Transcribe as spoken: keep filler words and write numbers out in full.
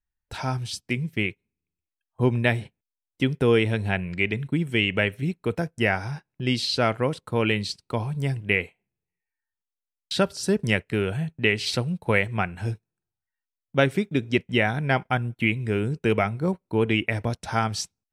Times tiếng Việt. Hôm nay, chúng tôi hân hạnh gửi đến quý vị bài viết của tác giả Lisa Rose Collins có nhan đề Sắp xếp nhà cửa để sống khỏe mạnh hơn. Bài viết được dịch giả Nam Anh chuyển ngữ từ bản gốc của The Epoch Times